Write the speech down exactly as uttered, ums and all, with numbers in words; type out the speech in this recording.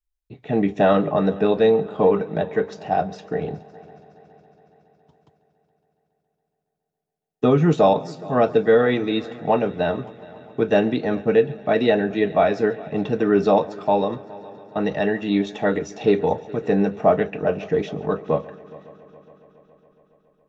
It can be found on the Building Code Metrics tab screen. Those results, or at the very least one of them, would then be inputted by the Energy Advisor into the results column on the Energy Use Targets table within the project registration workbook.